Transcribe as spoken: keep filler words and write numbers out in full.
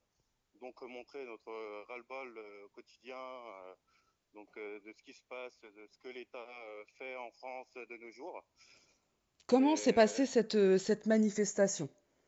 donc montrer notre ras-le-bol euh, quotidien euh, donc, euh, de ce qui se passe, de ce que l'État euh, fait en France de nos jours. Comment s'est Et, passée cette, euh, cette manifestation?